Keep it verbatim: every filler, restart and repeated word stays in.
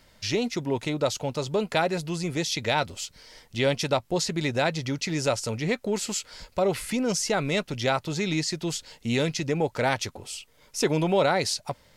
urgente o bloqueio das contas bancárias dos investigados, diante da possibilidade de utilização de recursos para o financiamento de atos ilícitos e antidemocráticos. Segundo Moraes, a